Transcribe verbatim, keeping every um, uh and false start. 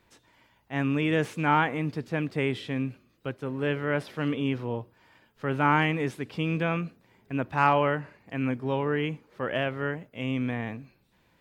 And lead us not into temptation, but deliver us from evil. For thine is the kingdom, and the power, and the glory, forever. Amen.